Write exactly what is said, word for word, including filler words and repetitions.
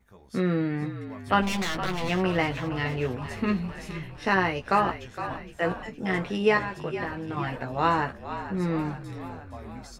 อืมตอนนี้นะตอนนี้ยังมีแรงทำงานอยู่ใช่ก็แต่งานที่ยากกดดันหน่อยแต่ว่าอืม